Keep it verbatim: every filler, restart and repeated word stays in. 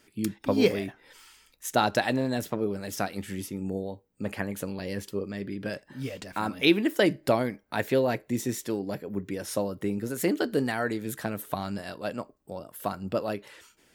you'd probably yeah. start to, and then that's probably when they start introducing more mechanics and layers to it, maybe. But yeah, definitely. Um, even if they don't, I feel like this is still like it would be a solid thing because it seems like the narrative is kind of fun, like not well fun, but like